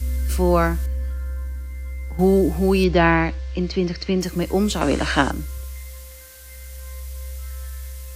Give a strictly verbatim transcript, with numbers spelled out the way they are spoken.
voor hoe, hoe je daar in twintig twintig mee om zou willen gaan.